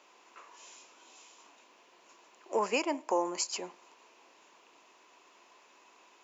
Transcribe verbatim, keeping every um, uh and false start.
уверен полностью